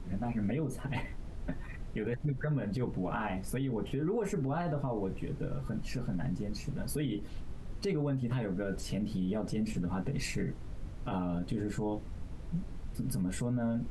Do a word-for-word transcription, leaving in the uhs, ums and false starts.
但是没有才，有的是根本就不爱。所以我觉得，如果是不爱的话，我觉得很是很难坚持的。所以这个问题它有个前提，要坚持的话得是，呃，就是说怎怎么说呢？